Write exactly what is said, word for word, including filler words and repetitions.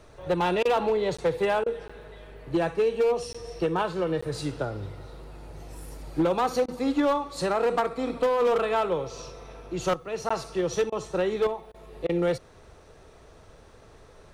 de manera muy especial de aquellos que más lo necesitan. Lo más sencillo será repartir todos los regalos y sorpresas que os hemos traído en nuestra